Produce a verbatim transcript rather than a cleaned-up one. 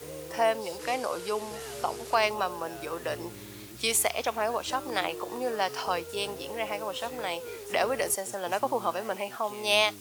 thêm những cái nội dung tổng quan mà mình dự định chia sẻ trong hai cái workshop này, cũng như là thời gian diễn ra hai cái workshop này, để quyết định xem xem là nó có phù hợp với mình hay không nha.